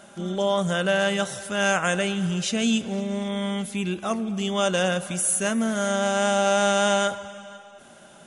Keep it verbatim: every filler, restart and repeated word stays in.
الله لا يخفى عليه شيء في الأرض ولا في السماء